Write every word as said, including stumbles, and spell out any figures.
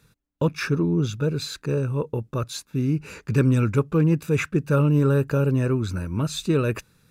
Odšrů z berského opatství, kde měl doplnit ve špitální lékárně různé masti,